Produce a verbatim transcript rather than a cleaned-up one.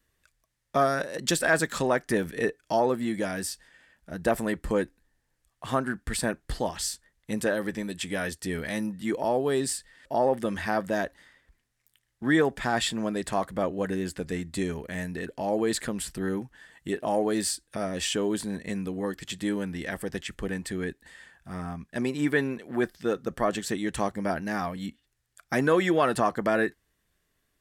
uh, just as a collective, it, all of you guys uh, definitely put one hundred percent plus into everything that you guys do. And you always, all of them have that real passion when they talk about what it is that they do. And it always comes through. It always uh, shows in, in the work that you do and the effort that you put into it. Um, I mean, even with the, the projects that you're talking about now, you, I know you want to talk about it.